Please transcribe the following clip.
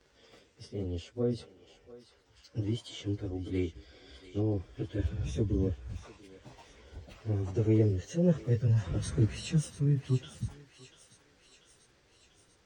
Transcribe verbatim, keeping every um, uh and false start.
если я не ошибаюсь, двести с чем-то рублей. Но это все было в довоенных ценах, поэтому сколько сейчас стоит тут